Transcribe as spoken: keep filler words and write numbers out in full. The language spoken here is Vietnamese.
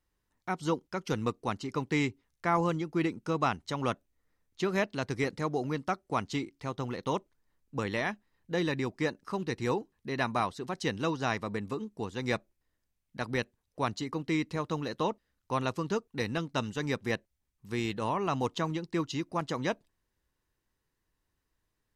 áp dụng các chuẩn mực quản trị công ty cao hơn những quy định cơ bản trong luật. Trước hết là thực hiện theo bộ nguyên tắc quản trị theo thông lệ tốt, bởi lẽ đây là điều kiện không thể thiếu để đảm bảo sự phát triển lâu dài và bền vững của doanh nghiệp. Đặc biệt, quản trị công ty theo thông lệ tốt còn là phương thức để nâng tầm doanh nghiệp Việt, vì đó là một trong những tiêu chí quan trọng nhất